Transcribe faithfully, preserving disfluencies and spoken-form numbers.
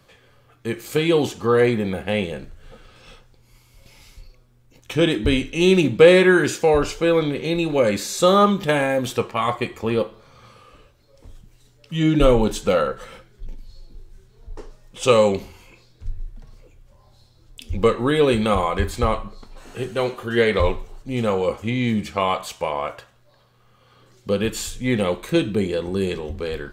It feels great in the hand. Could it be any better as far as feeling it anyway? Sometimes the pocket clip, you know it's there. So, but really not. It's not, it don't create a, you know, a huge hot spot. But it's, you know, could be a little better.